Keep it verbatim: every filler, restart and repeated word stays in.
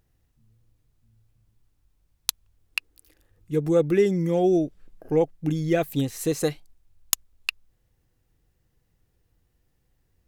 Yɔbʋɛble nyɔwo klɔ kpli yia fiɛ sɛsɛ.